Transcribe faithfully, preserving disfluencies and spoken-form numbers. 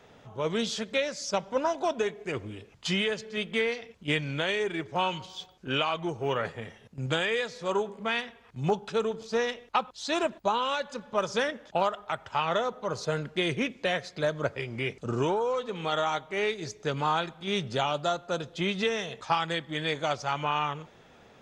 भविष्य के सपनों को देखते हुए जीएसटी के ये नए रिफॉर्म्स लागू हो रहे हैं। नए स्वरूप में मुख्य रूप से अब सिर्फ पाँच परसेंट और अठारह परसेंट के ही टैक्स स्लैब रहेंगे। रोजमर्रा के इस्तेमाल की ज्यादातर चीजें, खाने पीने का सामान,